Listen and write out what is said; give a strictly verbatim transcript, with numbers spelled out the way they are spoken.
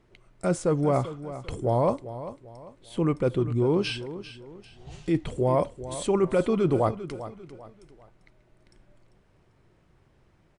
à savoir trois sur le plateau de gauche et trois sur le plateau de droite.